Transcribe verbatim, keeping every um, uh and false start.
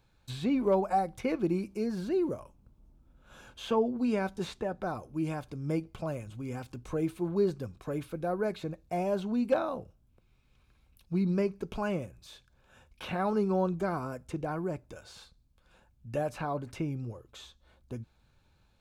zero activity is zero. So we have to step out. We have to make plans. We have to pray for wisdom, pray for direction as we go. We make the plans, counting on God to direct us. That's how the team works. The